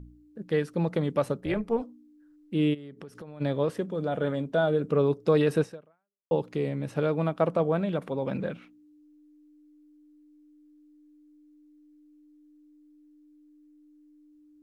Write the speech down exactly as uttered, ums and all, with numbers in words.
que es como que mi pasatiempo. Y pues como negocio, pues la reventa del producto ya es cerrado o que me sale alguna carta buena y la puedo vender.